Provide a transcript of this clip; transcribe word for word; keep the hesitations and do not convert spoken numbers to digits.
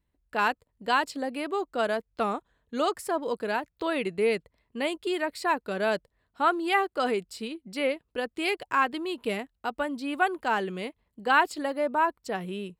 कात गाछ लगेबो करत तँ लोकसब ओकरा तोड़ि देत नहि की रक्षा करत। हम इएह कहैत छी जे प्रत्येक आदमीकेँ अपन जीवन कालमे गाछ लगयबाक चाही।